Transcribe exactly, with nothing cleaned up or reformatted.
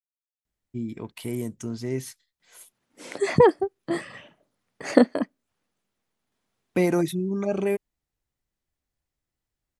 Y ok, entonces, pero eso es una re...